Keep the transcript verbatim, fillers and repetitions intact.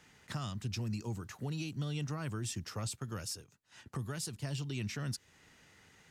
Come to join the over twenty-eight million drivers who trust Progressive. Progressive Casualty Insurance.